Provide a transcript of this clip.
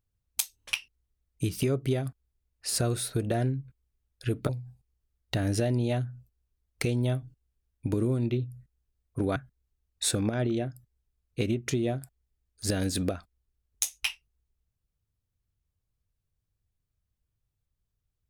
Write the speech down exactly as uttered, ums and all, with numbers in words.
Ethiopia, South Sudan, Republic, Tanzania, Kenya, Burundi, Rwanda, Somalia, Eritrea, Zanzibar.